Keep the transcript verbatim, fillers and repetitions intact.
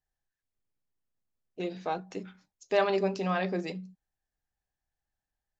Infatti. Speriamo di continuare così.